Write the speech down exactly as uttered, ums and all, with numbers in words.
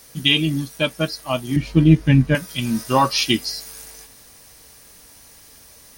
Daily newspapers are usually printed in broadsheets.